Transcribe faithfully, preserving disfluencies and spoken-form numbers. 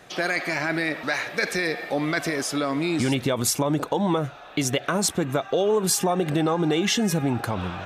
Unity of Islamic Ummah is the aspect that all of Islamic denominations have in common.